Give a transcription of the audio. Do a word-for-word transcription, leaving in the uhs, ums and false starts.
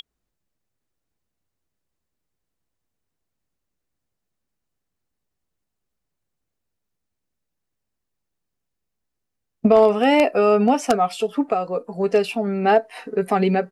Bah, en vrai, euh, moi, ça marche surtout par rotation de map, euh, enfin les maps